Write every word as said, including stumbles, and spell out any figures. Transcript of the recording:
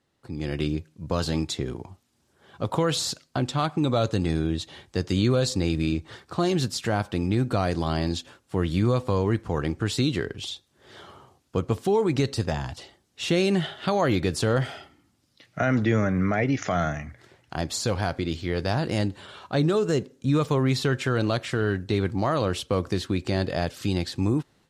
community buzzing too. Of course, I'm talking about the news that the U S Navy claims it's drafting new guidelines for U F O reporting procedures. But before we get to that, Shane, how are you, good sir? I'm doing mighty fine. I'm so happy to hear that. And I know that U F O researcher and lecturer David Marler spoke this weekend at Phoenix MOOC.